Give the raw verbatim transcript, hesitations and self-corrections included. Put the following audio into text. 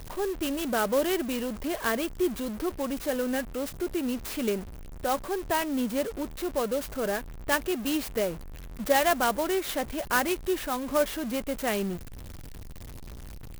যখন তিনি বাবরের বিরুদ্ধে আরেকটি যুদ্ধ পরিচালনার প্রস্তুতি নিচ্ছিলেন, তখন তার নিজের উচ্চপদস্থরা তাঁকে বিষ দেয়, যারা বাবরের সাথে আরেকটি সংঘর্ষ যেতে চায়নি।